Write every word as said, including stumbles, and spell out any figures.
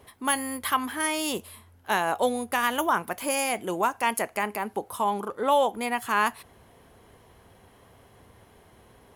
มันทำให้เอ่อองค์การระหว่างประเทศหรือว่าการจัดการการปกครองโลกเนี่ยนะคะ